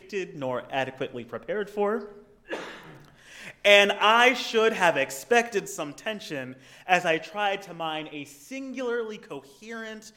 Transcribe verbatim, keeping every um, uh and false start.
nor adequately prepared for. And I should have expected some tension as I tried to mine a singularly coherent